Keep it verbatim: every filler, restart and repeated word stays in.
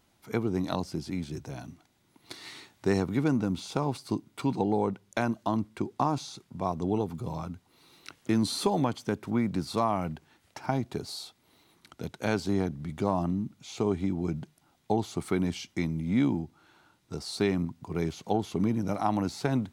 Everything else is easy then. They have given themselves to, to the Lord and unto us by the will of God, in so much that we desired Titus, that as he had begun, so he would also finish in you the same grace also. Meaning that I'm going to send